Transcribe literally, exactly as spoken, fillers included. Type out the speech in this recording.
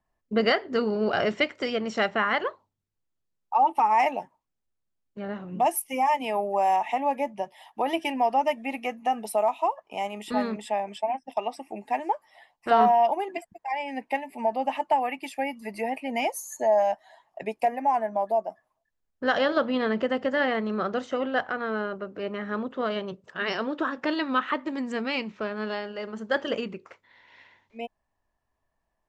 بجد وافكت يعني شا- فعالة. اه فعالة. يا لهوي. بس يعني وحلوة جدا. بقول لك الموضوع ده كبير جدا بصراحة، يعني مش هن امم. مش ه- مش هنعرف نخلصه في مكالمة. اه. فقومي البسي تعالي نتكلم في الموضوع ده، حتى هوريكي شوية فيديوهات لناس آه، بيتكلموا عن الموضوع ده. لا يلا بينا، انا كده كده يعني ما اقدرش اقول لا، انا ب... يعني هموت و... يعني اموت وهتكلم مع حد من زمان، فانا لا... لا- ما صدقت لقيتك.